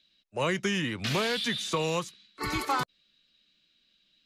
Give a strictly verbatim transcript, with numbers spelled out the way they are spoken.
Mighty Magic Sauce ที่ฟ้า